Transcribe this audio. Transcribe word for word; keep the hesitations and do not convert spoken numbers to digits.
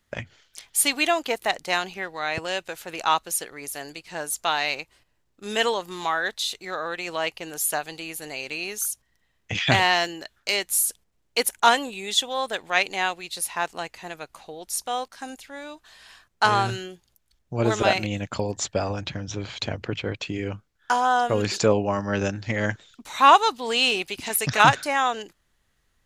thing. See, we don't get that down here where I live, but for the opposite reason, because by middle of March, you're already like in the seventies and eighties. Yeah. And it's it's unusual that right now we just had like kind of a cold spell come through. Yeah. Um, What where does that my mean, a cold spell in terms of temperature to you? It's um probably still warmer than here. probably because it got down.